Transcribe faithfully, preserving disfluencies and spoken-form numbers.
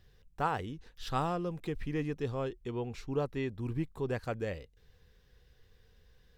তাই শাহ আলমকে ফিরে যেতে হয় এবং সুরাতে দুর্ভিক্ষ দেখা দেয়।